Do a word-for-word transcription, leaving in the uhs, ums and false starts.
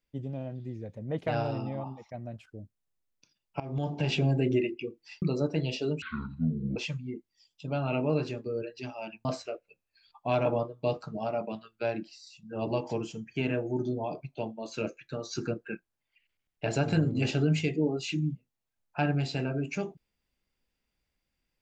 Gidin önemli değil zaten. Mekandan Ya iniyorsun, mekandan çıkıyorsun. abi mod taşımaya da gerek yok. Burada zaten yaşadığım başım iyi. Şimdi ben araba alacağım, bu öğrenci halim. Masrafı. Arabanın bakımı, arabanın vergisi. Şimdi Allah korusun bir yere vurdun, bir ton masraf, bir ton sıkıntı. Ya zaten Hmm. yaşadığım şehre ulaşım iyi. Hani mesela böyle çok